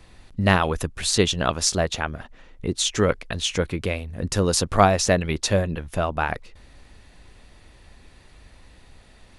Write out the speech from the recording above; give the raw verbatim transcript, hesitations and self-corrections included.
Now, with the precision of a sledgehammer, it struck and struck again until the surprised enemy turned and fell back.